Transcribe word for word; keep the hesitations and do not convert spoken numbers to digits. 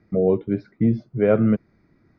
Malt Whiskys werden mit